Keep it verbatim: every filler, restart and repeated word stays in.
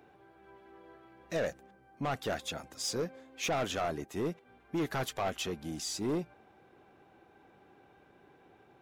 Evet, makyaj çantası, şarj aleti, birkaç parça giysi,